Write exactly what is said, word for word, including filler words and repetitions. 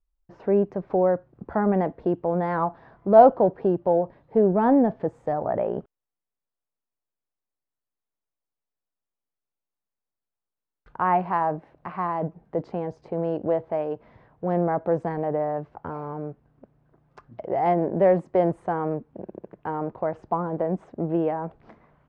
three to four permanent people now, local people who run the facility. I have had the chance to meet with a W I N representative, um, and there's been some um, correspondence via